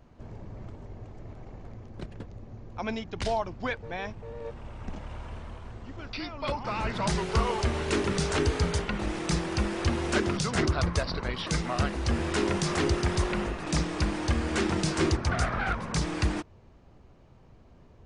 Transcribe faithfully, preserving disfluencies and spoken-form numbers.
I'm gonna need to borrow the whip, man. You will keep both eyes on the road. I presume you have a destination in mind.